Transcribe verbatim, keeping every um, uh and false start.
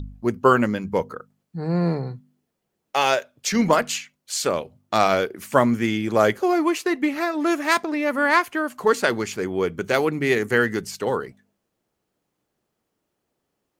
with Burnham and Booker. Mm. Uh, too much so. Uh, from the like, oh, I wish they'd be ha- live happily ever after. Of course, I wish they would, but that wouldn't be a very good story.